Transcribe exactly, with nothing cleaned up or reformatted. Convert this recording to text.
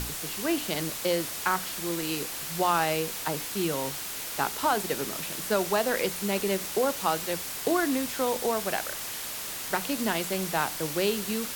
the situation is actually why I feel that positive emotion. So whether it's negative or positive or neutral or whatever, recognizing that the way you